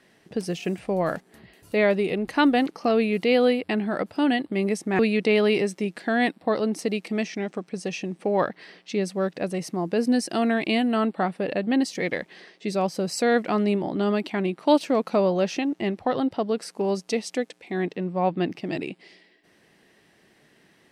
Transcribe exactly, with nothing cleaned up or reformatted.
Position four. They are the incumbent, Chloe Eudaly, and her opponent, Mingus Matthews. Chloe Eudaly is the current Portland City Commissioner for Position four. She has worked as a small business owner and nonprofit administrator. She's also served on the Multnomah County Cultural Coalition and Portland Public Schools District Parent Involvement Committee.